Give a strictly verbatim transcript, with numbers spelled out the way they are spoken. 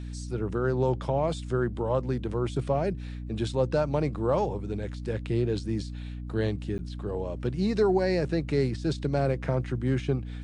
that are very low cost, very broadly diversified, and just let that money grow over the next decade as these grandkids grow up. But either way, I think a systematic contribution